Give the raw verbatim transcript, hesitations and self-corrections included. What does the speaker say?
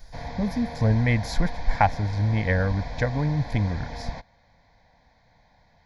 Nosey Flynn made swift passes in the air with juggling fingers.